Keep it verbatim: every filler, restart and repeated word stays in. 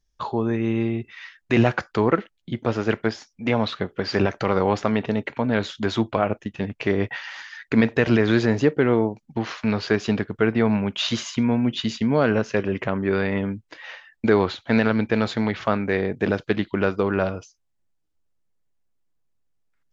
trabajo de, del actor y pasa a ser, pues, digamos que pues el actor de voz también tiene que poner su- de su parte y tiene que, que meterle su esencia, pero, uf, no sé, siento que perdió muchísimo, muchísimo al hacer el cambio de, de voz. Generalmente no soy muy fan de, de las películas dobladas.